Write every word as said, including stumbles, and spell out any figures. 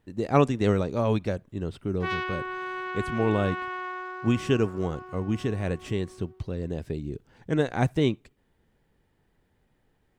they, I don't think they were like, oh, we got, you know, screwed over. But it's more like we should have won, or we should have had a chance to play an F A U. And I, I think